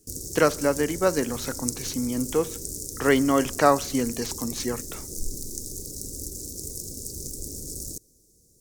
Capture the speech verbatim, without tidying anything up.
Tras la deriva de los acontecimientos, reinó el caos y el desconcierto.